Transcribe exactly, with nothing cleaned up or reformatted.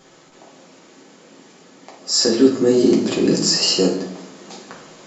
салют моей привет сосед